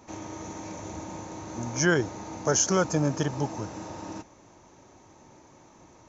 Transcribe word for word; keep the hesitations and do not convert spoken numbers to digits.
джой пошла ты на три буквы